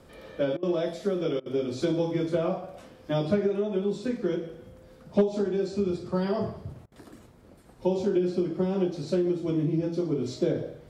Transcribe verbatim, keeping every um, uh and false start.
That little extra that a, that a cymbal gives out. Now I'll tell you another little secret. Closer it is to this crown, closer it is to the crown, it's the same as when he hits it with a stick.